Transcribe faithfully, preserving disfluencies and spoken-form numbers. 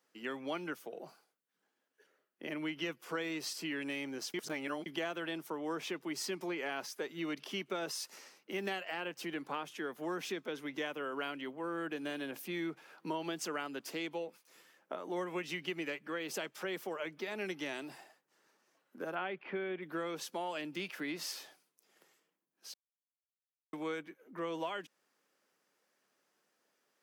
You're wonderful. And we give praise to your name this morning. You know, we've gathered in for worship. We simply ask that you would keep us in that attitude and posture of worship as we gather around your word and then in a few moments around the table. Uh, Lord, would you give me that grace? I pray for again and again that I could grow small and decrease, so I would grow large.